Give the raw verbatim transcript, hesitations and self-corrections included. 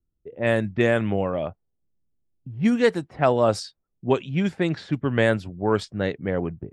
and Dan Mora, you get to tell us what you think Superman's worst nightmare would be.